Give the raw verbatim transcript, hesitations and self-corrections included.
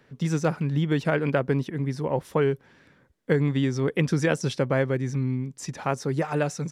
Diese Sachen liebe ich halt und da bin ich irgendwie so auch voll irgendwie so enthusiastisch dabei bei diesem Zitat so, ja, lasst uns